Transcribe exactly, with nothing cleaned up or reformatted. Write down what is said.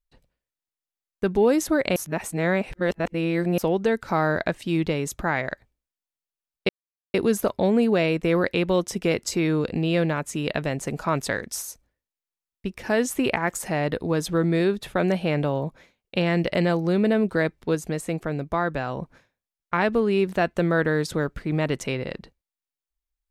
The boys were asked that they sold their car a few days prior. It, it was the only way they were able to get to neo-Nazi events and concerts. Because the axe head was removed from the handle and an aluminum grip was missing from the barbell, I believe that the murders were premeditated.